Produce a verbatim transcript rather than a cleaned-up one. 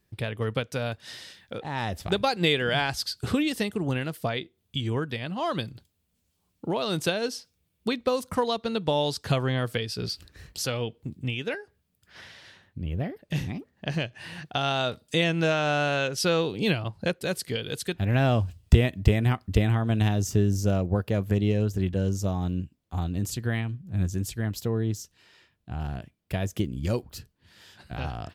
category. But uh, ah, it's fine. The Buttonator asks, who do you think would win in a fight, you or Dan Harmon? Royland says, we'd both curl up into balls covering our faces. So neither? Neither. Okay. uh, and uh, so, you know, that that's good. That's good. I don't know. Dan Dan Dan Harmon has his uh, workout videos that he does on, on Instagram and his Instagram stories. Uh, guys getting yoked. Uh,